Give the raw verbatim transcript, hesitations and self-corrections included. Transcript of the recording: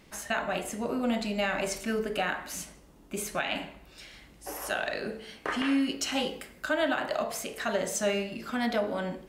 So that way, so what we want to do now is fill the gaps this way. So if you take kind of like the opposite colours, so you kind of don't want